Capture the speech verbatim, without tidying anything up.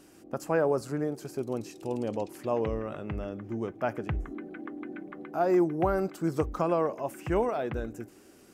That's why I was really interested when she told me about flower and uh, do a packaging. I went with the color of your identity.